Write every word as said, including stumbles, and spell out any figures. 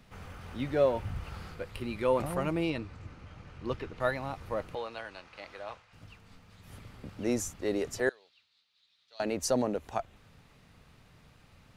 You go, but can you go in oh. front of me and look at the parking lot before I pull in there and then can't get out? These idiots here. So I need someone to...